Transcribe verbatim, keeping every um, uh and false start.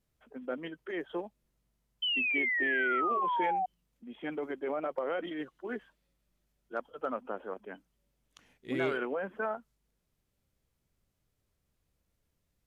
setenta mil pesos y que te usen diciendo que te van a pagar y después la plata no está, Sebastián. Una eh... vergüenza.